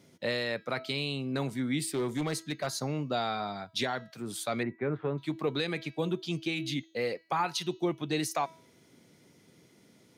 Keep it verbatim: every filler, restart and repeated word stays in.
É, para quem não viu isso, eu vi uma explicação da, de árbitros americanos falando que o problema é que quando o Kincaid, é, parte do corpo dele está